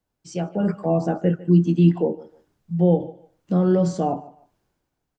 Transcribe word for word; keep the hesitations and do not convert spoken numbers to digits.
sia qualcosa per cui ti dico, boh, non lo so.